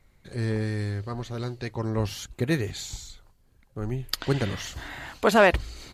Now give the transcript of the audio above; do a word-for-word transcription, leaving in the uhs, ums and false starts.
Eh, vamos adelante con los quereres. Noemí, cuéntanos. Pues a ver,